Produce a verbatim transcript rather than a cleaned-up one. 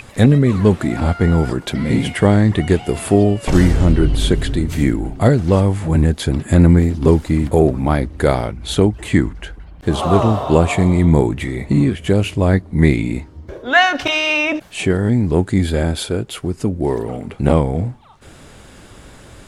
Enemy Loki hopping over to me. He's trying to get the full three hundred sixty view. I love when it's an enemy Loki. Oh my god, so cute. His little blushing emoji. He is just like me. Loki! Sharing Loki's assets with the world. No.